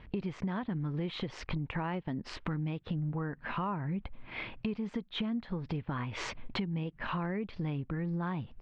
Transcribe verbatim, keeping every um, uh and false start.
It is not a malicious contrivance for making work hard. It is a gentle device to make hard labor light.